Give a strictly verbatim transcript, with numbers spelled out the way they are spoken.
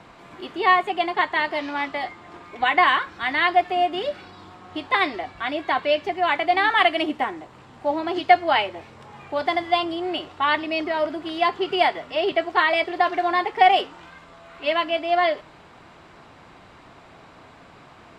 ඉතිහාසය ගැන කතා කරනවට වඩා අනාගතයේදී හිතන්න අනිත් අපේක්ෂකයෝ අට දෙනාම අරගෙන හිතන්න. කොහොම හිටපු අයද? කොතනද දැන් ඉන්නේ? පාර්ලිමේන්තුවේ අවුරුදු කීයක් හිටියද? ඒ හිටපු කාලය ඇතුළත අපිට මොනවද කරේ? ඒ වගේ දේවල්